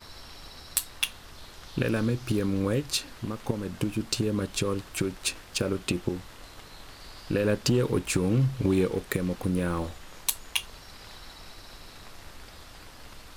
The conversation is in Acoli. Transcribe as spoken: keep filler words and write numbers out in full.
Lela me pyem ngwec ma kome ducu tye macol cuc calo tipo lela tye ocung wiye okemo kunyao.